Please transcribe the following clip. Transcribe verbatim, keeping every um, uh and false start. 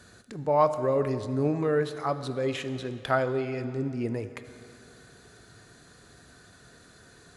Barth wrote his numerous observations entirely in Indian ink.